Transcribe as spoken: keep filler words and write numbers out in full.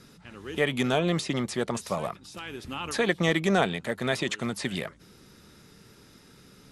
и оригинальным синим цветом ствола. Целик не оригинальный, как и насечка на цевье.